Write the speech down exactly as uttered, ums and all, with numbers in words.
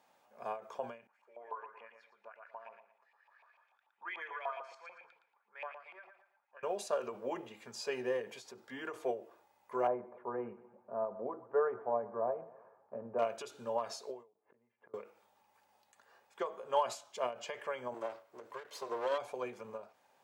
uh, comment for or against with that claim. Rear uh, swing mount here. And also the wood you can see there, just a beautiful grade three uh, wood, very high grade, and uh, just nice oil finish to it. You've got the nice uh, checkering on the, the grips of the rifle, even the